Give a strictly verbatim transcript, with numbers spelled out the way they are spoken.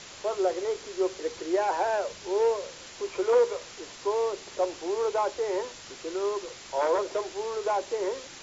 पर लगने की जो प्रक्रिया है वो कुछ लोग इसको संपूर्ण गाते हैं, कुछ लोग और संपूर्ण गाते हैं।